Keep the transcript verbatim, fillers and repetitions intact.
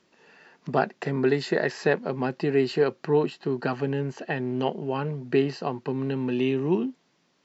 but can Malaysia accept A multiracial approach to governance and not one based on permanent Malay rule